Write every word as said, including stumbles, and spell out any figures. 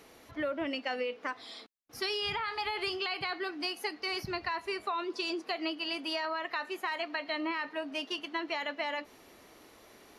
Upload होने का wait था। सो so, ये रहा मेरा रिंग लाइट। आप लोग देख सकते हो इसमें काफ़ी फॉर्म चेंज करने के लिए दिया हुआ और काफ़ी सारे बटन है। आप लोग देखिए कितना प्यारा प्यारा